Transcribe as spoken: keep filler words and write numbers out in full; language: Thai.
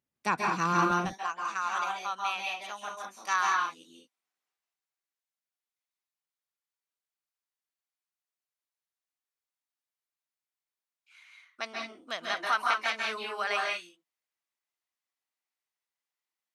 กับเท้าแบบล้างเท้าอะไรให้พ่อแม่ในช่วงวันสงกรานต์มันเหมือนแบบความกตัญญูอะไร